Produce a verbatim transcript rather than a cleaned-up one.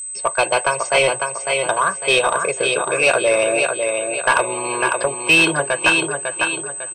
hoặc là data science, data science đó thì họ sẽ sử dụng dữ liệu để tạo thông tin hoặc là tin hoặc là tin